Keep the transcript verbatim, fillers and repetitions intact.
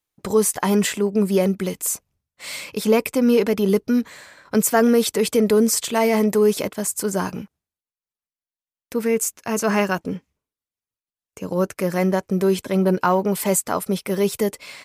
Brust einschlugen wie ein Blitz. Ich leckte mir über die Lippen und zwang mich durch den Dunstschleier hindurch etwas zu sagen. »Du willst also heiraten?« Die rot geränderten, durchdringenden Augen fest auf mich gerichtet,